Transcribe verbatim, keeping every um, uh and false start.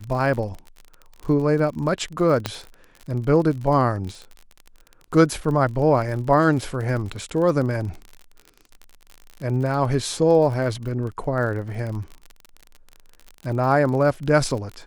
Bible, who laid up much goods and builded barns, goods for my boy and barns for him to store them in. And now his soul has been required of him, and I am left desolate,